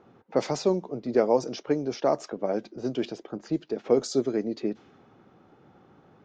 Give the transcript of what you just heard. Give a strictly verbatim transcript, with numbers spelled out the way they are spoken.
Verfassung und die daraus entspringende Staatsgewalt sind durch das Prinzip der Volkssouveränität